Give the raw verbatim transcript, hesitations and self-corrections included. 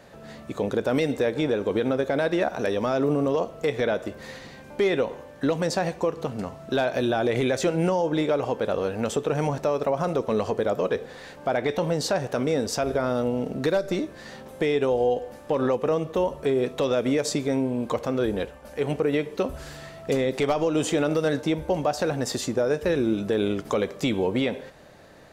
Y concretamente aquí del Gobierno de Canarias, la llamada al uno uno dos es gratis. Pero los mensajes cortos no. La, la legislación no obliga a los operadores. Nosotros hemos estado trabajando con los operadores para que estos mensajes también salgan gratis, pero por lo pronto eh, todavía siguen costando dinero. Es un proyecto eh, que va evolucionando en el tiempo en base a las necesidades del, del colectivo. Bien.